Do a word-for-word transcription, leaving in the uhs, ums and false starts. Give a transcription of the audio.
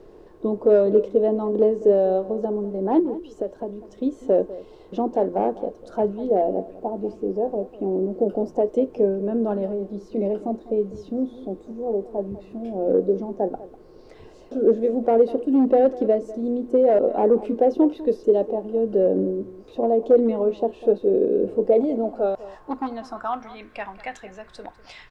Donc euh, l'écrivaine anglaise euh, Rosamund Lehmann et puis sa traductrice euh, Jean Talva qui a traduit la, la plupart de ses œuvres. Et puis on, donc on constatait que même dans les, rééditions, les récentes rééditions, ce sont toujours les traductions euh, de Jean Talva. Je, je vais vous parler surtout d'une période qui va se limiter à, à l'occupation puisque c'est la période euh, sur laquelle mes recherches se focalisent. Donc euh, en dix-neuf cent quarante, juillet quarante-quatre exactement.